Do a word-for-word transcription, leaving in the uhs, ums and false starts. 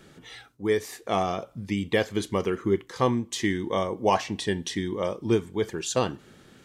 with uh, the death of his mother, who had come to uh, Washington to uh, live with her son.